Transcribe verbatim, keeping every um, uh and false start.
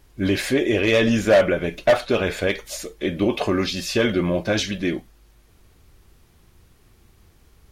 L'effet est réalisable avec After Effects et d'autres logiciels de montage vidéo.